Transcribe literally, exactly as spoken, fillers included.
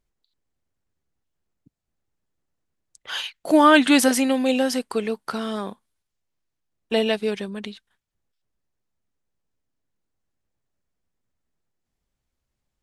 ¿Cuál? Yo esa sí no me las he colocado. La de la fiebre amarilla.